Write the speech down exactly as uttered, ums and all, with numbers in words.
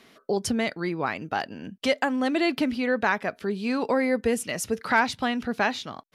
ultimate rewind button. Get unlimited computer backup for you or your business with CrashPlan Professional.